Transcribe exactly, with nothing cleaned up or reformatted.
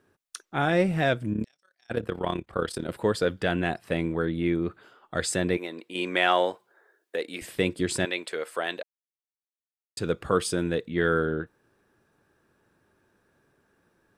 I have never added the wrong person. Of course, I've done that thing where you are sending an email that you think you're sending to a friend to the person that you're